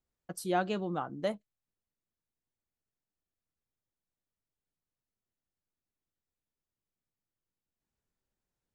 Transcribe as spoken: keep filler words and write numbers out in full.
같이 이야기해보면 안 돼?